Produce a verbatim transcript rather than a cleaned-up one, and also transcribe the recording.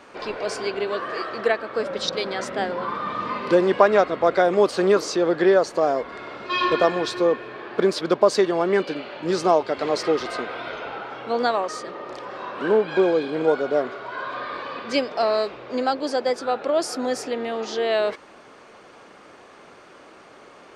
Какие после игры? Вот игра какое впечатление оставила? Да непонятно, пока эмоций нет, все в игре оставил. Потому что, в принципе, до последнего момента не знал, как она сложится. Волновался? Ну, было немного, да. Дим, э, не могу задать вопрос с мыслями уже...